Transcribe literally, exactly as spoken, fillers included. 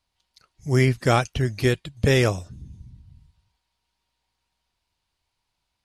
We've got to get bail.